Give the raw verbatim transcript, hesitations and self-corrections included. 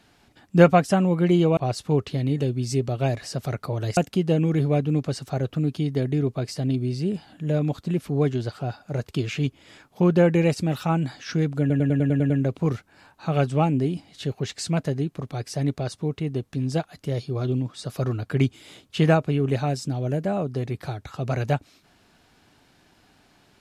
د پاکستان وګړي یو پاسپورت یعنی د ویزې بغیر سفر کولای شي. کې د نور هیوادونو په سفارتونو کې د ډیرو پاکستانی ویزې له مختلفو وجو څخه رد کیږي. خو د ډیر اسماعیل خان شعیب ګندپور هغه ځوان دی چې خوش قسمت دی پر پاکستانی پاسپورت د پنځه اتیا هیوادونو سفرونه کړي چې دا په یو لحاظ ناوله ده او د ریکارډ خبره ده.